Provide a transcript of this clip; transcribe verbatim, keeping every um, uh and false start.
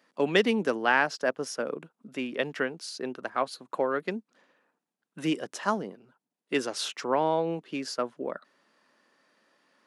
Omitting the last episode, the entrance into the House of Corrigan, the Italian is a strong piece of work.